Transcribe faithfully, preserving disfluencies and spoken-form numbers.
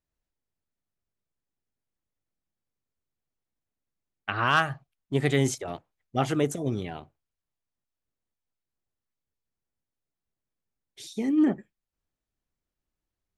啊，你可真行，老师没揍你啊？天呐，